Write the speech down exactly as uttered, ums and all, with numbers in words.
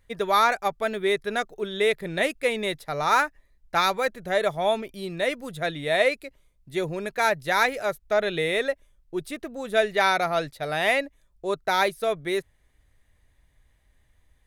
उम्मीदवार अपन वेतनक उल्लेख नहि कयने छलाह तावति धरि हम ई नहि बुझलियैक जे हुनका जाहि स्तर लेल उचित बूझल जा रहल छलनि ओ ताहिसँ बेसी।